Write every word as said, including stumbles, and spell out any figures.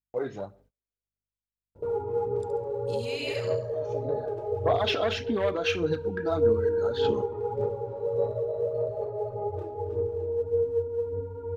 Pois é. E eu acho, acho pior, acho repugnável ele, acho.